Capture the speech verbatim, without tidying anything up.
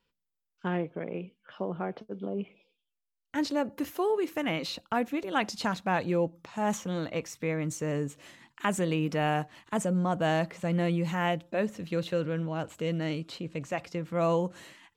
I agree wholeheartedly. Angela, before we finish, I'd really like to chat about your personal experiences as a leader, as a mother, because I know you had both of your children whilst in a chief executive role,